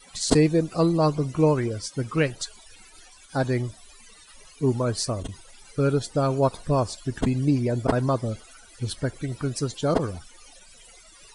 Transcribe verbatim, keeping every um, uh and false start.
save in Allah the Glorious, the Great, adding, O my son, heardest thou what passed between me and thy mother respecting Princess Jauharah?